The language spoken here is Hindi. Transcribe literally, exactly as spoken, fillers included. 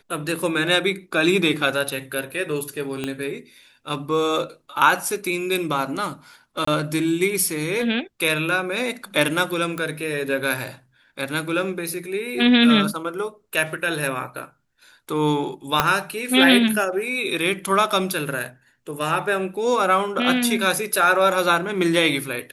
अब देखो, मैंने अभी कल ही देखा था चेक करके दोस्त के बोलने पे ही। अब आज से तीन दिन बाद ना, अ, दिल्ली से हम्म केरला में एक एर्नाकुलम करके जगह है। एर्नाकुलम बेसिकली हम्म हम्म समझ लो कैपिटल है वहाँ का। तो वहाँ की हम्म फ्लाइट हम्म का भी रेट थोड़ा कम चल रहा है। तो वहाँ पे हमको अराउंड अच्छी हम्म खासी चार बार हजार में मिल जाएगी फ्लाइट।